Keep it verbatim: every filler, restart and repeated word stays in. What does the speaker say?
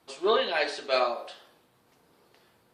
What's really nice about